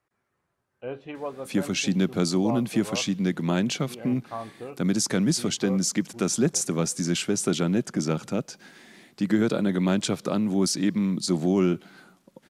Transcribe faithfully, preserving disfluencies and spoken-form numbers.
Vier verschiedene Personen, vier verschiedene Gemeinschaften. Damit es kein Missverständnis gibt, das Letzte, was diese Schwester Jeanette gesagt hat, die gehört einer Gemeinschaft an, wo es eben sowohl